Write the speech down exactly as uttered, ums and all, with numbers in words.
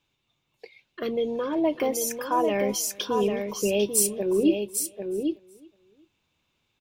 An analogous color scheme creates a